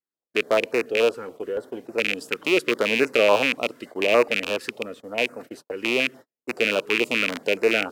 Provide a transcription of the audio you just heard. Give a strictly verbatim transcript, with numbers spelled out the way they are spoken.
de parte de todas las autoridades políticas administrativas, pero también del trabajo articulado con Ejército Nacional, con Fiscalía y con el apoyo fundamental de la